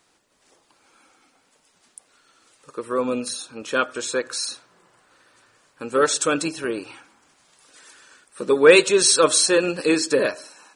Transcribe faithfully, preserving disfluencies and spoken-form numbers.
Book of Romans in chapter six and verse twenty-three. For the wages of sin is death,